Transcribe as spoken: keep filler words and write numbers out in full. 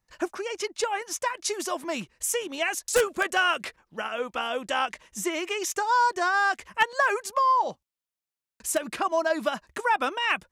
have created giant statues of me. See me as Super Duck, Robo Duck, Ziggy Starduck, and loads more. So come on over, grab a map,